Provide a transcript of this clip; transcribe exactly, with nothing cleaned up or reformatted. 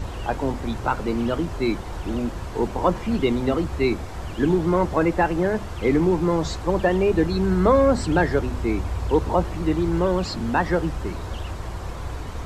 accompli par des minorités ou au profit des minorités. Le mouvement prolétarien est le mouvement spontané de l'immense majorité, au profit de l'immense majorité.